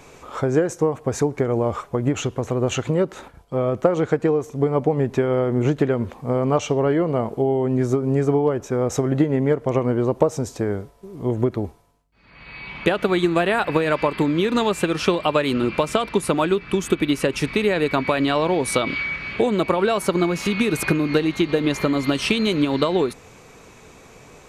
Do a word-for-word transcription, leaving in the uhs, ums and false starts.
хозяйства в поселке Орлах. Погибших, пострадавших нет. Также хотелось бы напомнить жителям нашего района о не забывать о соблюдении мер пожарной безопасности в быту. пятого января в аэропорту Мирного совершил аварийную посадку самолет Ту сто пятьдесят четыре авиакомпании «Алроса». Он направлялся в Новосибирск, но долететь до места назначения не удалось.